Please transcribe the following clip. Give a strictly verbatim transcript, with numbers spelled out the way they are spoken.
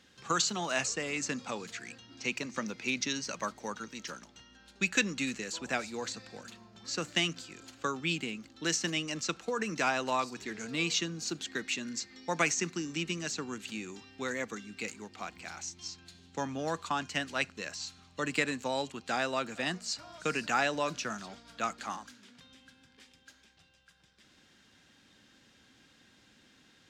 personal essays and poetry taken from the pages of our quarterly journal. We couldn't do this without your support, so thank you for reading, listening, and supporting Dialogue with your donations, subscriptions, or by simply leaving us a review wherever you get your podcasts. For more content like this, or to get involved with Dialogue events, go to dialogue journal dot com.